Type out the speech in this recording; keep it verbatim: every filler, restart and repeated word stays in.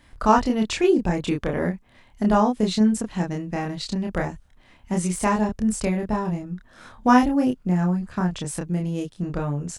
caught in a tree by Jupiter, and all visions of heaven vanished in a breath, as he sat up and stared about him, wide awake now and conscious of many aching bones.